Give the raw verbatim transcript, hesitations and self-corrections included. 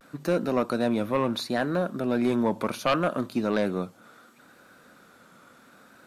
de l'Acadèmia Valenciana de la Llengua o persona en qui delegue.